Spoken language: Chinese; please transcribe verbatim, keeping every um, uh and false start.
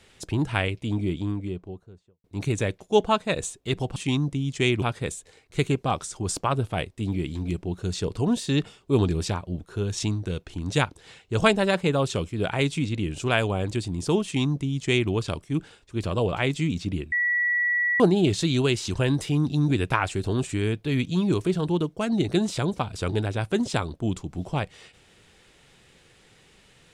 平台订阅音乐播客秀。您可以在 Google Podcast、Apple Podcast、D J Podcast、K K Box 或 Spotify 订阅音乐播客秀，同时为我们留下五颗星的评价。也欢迎大家可以到小 Q 的 I G 以及脸书来玩，就请你搜寻 D J 罗小 Q 就可以找到我的 I G 以及脸书。如果你也是一位喜欢听音乐的大学同学，对于音乐有非常多的观点跟想法，想要跟大家分享，不吐不快，